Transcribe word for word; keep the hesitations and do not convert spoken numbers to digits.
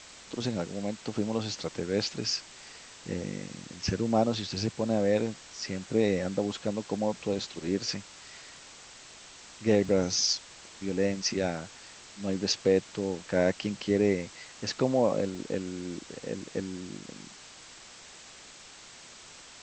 nosotros en algún momento fuimos los extraterrestres. Eh, el ser humano, si usted se pone a ver, siempre anda buscando cómo autodestruirse. Guerras, violencia, no hay respeto, cada quien quiere, es como el, el, el, el